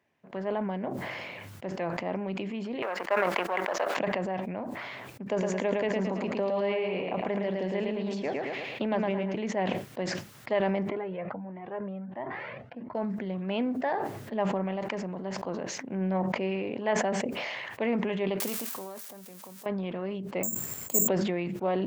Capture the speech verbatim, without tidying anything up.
pues a la mano, pues te va a quedar muy difícil y básicamente igual vas a fracasar, ¿no? Entonces creo que es un poquito de aprender desde el inicio y más bien utilizar pues claramente la guía como una herramienta que complementa la forma en la que hacemos las cosas, no que las hace. Por ejemplo, yo le critico bastante a un compañero de I T, que pues yo igual